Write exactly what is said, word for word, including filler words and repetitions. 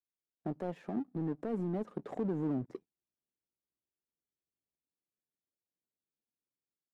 en tâchant de ne pas y mettre trop de volonté.